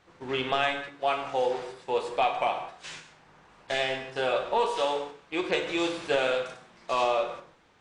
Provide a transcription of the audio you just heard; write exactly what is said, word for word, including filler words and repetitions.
remind one hole for spark plug. And uh, also, you can use the uh,